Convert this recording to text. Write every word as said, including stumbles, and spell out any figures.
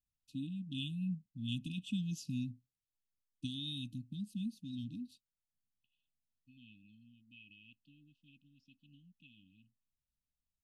Sim, bem, bem atrativo, sim. Tem, tem pensões melhores? Não, barato eu vou falar pra você que não tem, né?